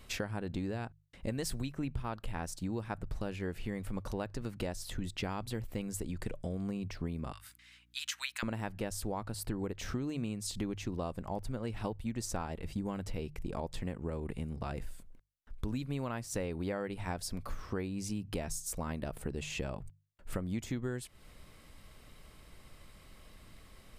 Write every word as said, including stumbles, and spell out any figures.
Sure how to do that? In this weekly podcast, you will have the pleasure of hearing from a collective of guests whose jobs are things that you could only dream of. Each week, I'm going to have guests walk us through what it truly means to do what you love and ultimately help you decide if you want to take the alternate road in life. Believe me when I say we already have some crazy guests lined up for this show. From YouTubers